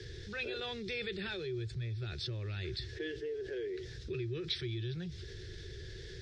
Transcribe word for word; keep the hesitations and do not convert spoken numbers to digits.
bring along David Howie with me, if that's all right. Who's David Howie? Well, he works for you, doesn't he?